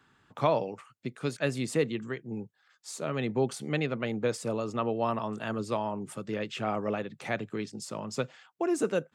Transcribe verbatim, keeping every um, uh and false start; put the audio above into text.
cold because, as you said, you'd written so many books, many of them being bestsellers, number one on Amazon for the H R related categories and so on. So, what is it that